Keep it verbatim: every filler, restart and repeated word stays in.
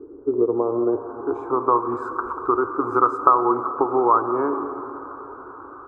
z normalnych środowisk, w których wzrastało ich powołanie.